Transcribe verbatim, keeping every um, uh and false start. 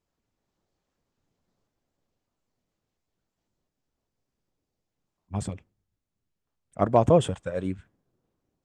حصل. اربعتاشر تقريبا.